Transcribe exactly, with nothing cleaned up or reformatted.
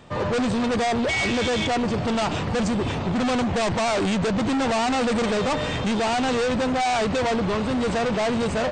Police ఉన్నతాధికారులు ఉన్నతాధికారులు చెప్తున్న పరిస్థితి. ఇప్పుడు మనం ఈ దెబ్బతిన్న వాహనాల దగ్గరికి వెళ్తాం. ఈ వాహనాలు ఏ విధంగా అయితే వాళ్ళు ధ్వంసం చేశారు, దాడి చేశారు